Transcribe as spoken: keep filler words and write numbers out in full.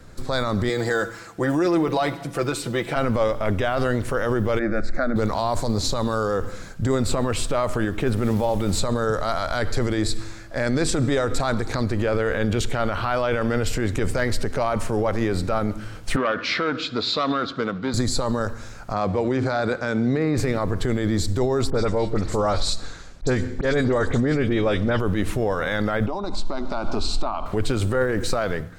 Plan on being here. We really would like to, for this to be kind of a, a gathering for everybody that's kind of been off on the summer or doing summer stuff, or your kids been involved in summer uh, activities. And this would be our time to come together and just kind of highlight our ministries, give thanks to God for what he has done through our church this summer. It's been a busy summer, uh, but we've had amazing opportunities, doors that have opened for us to get into our community like never before. And I don't expect that to stop, which is very exciting.